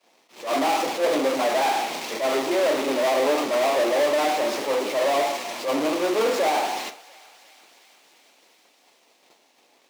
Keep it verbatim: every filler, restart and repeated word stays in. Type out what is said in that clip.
So I'm not supporting with my back. If I were here, I'd be doing a lot of work with my upper and lower back trying to support the toe off. So I'm going to reverse that.